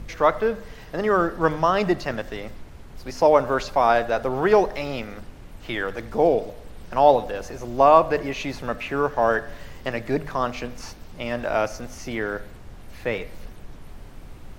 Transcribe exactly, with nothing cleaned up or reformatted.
instructive. And then you reminded Timothy, as we saw in verse five, that the real aim here, the goal in all of this, is love that issues from a pure heart and a good conscience and a sincere faith.